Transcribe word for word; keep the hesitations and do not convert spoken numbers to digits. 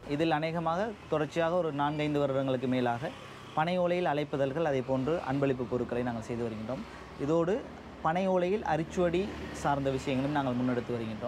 இதில் அநேகமாக தொடர்ச்சியாக ஒரு நான்கைந்து வருடங்களுக்கு மேலாக பனை ஓலையில் அழைப்புதல்கள் அதே போன்று அன்பளிப்பு பொருட்களை நாங்கள் செய்து வருகின்றோம். இதோடு பனை ஓலையில் அரிச்சுவடி சார்ந்த விஷயங்களும் நாங்கள் முன்னெடுத்து வருகின்றோம்.